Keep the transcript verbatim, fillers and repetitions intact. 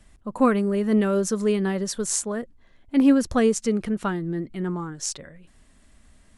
Accordingly, the nose of Leonidas was slit, and he was placed in confinement in a monastery.